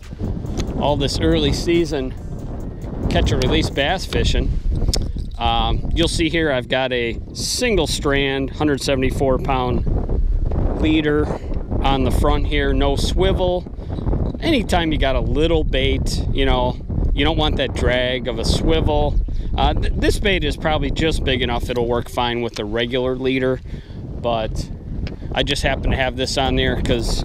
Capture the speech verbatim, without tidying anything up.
all this early season catch and release bass fishing. Um, you'll see here I've got a single strand one hundred seventy-four pound leader on the front here, no swivel. Anytime you got a little bait, you know, you don't want that drag of a swivel. Uh, th this bait is probably just big enough it'll work fine with the regular leader, but I just happen to have this on there because